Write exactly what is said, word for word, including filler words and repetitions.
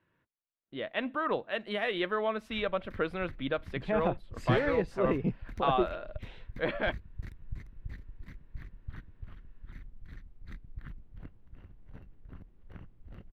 Yeah, and brutal. And yeah, you ever want to see a bunch of prisoners beat up six-year-olds yeah, or five-year-olds? Seriously. Uh,